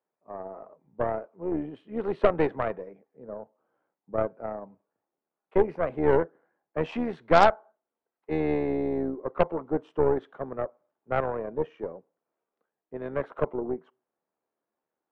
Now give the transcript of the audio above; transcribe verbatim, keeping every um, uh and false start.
Uh, but usually Sunday's my day, you know. But um, Katie's not here, and she's got a, a couple of good stories coming up, not only on this show, in the next couple of weeks.